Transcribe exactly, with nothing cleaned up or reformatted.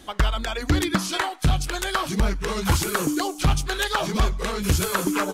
I got them now, they ready to shit. Don't touch me, nigga. You might burn yourself. Don't touch me, nigga. You might burn yourself.